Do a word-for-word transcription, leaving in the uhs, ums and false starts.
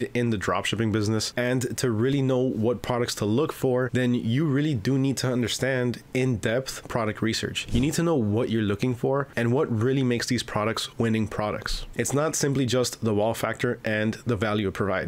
in the dropshipping business and to really know what products to look for, then you really do need to understand in-depth product research. You need to know what you're looking for and what really makes these products winning products. It's not simply just the wow factor and the value it provides.